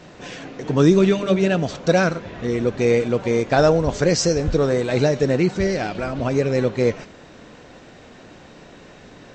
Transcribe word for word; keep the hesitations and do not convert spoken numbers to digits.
Como digo yo, uno viene a mostrar eh, lo que, lo que cada uno ofrece dentro de la isla de Tenerife. Hablábamos ayer de lo que